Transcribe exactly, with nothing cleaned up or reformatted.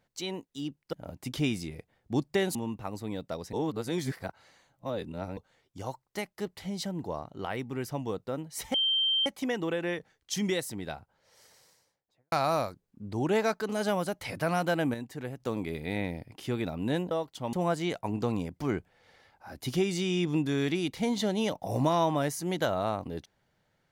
찐 입 디케이지의 못된 소문 방송이었다고 생각해요. 너 생각해줄까? 어, 역대급 텐션과 라이브를 선보였던 세 팀의 노래를 준비했습니다. 제가 노래가 끝나자마자 대단하다는 멘트를 했던 게 기억에 남는 점통하지 엉덩이의 뿔. 아, 디케이지 분들이 텐션이 어마어마했습니다. 네.